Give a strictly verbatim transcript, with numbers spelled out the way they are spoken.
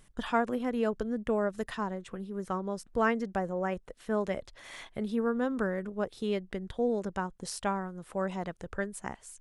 But hardly had he opened the door of the cottage when he was almost blinded by the light that filled it, and he remembered what he had been told about the star on the forehead of the princess.